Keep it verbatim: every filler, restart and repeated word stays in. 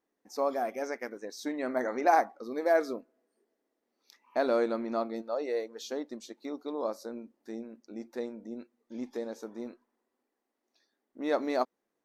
szolgálják ezeket, ezért szűnjön meg a világ, az univerzum. Elajla minagén najég, és sejtim se kilkulú, azt mondja, litén, din, litén, ez a din. Mi a, mi a